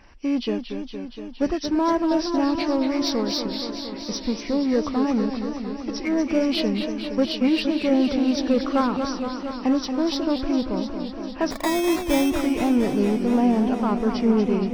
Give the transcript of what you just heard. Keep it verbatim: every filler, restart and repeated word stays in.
Egypt, with its marvelous natural resources, its peculiar climate, its irrigation, which usually guarantees good crops, and its versatile people, has always been preeminently the land of opportunity.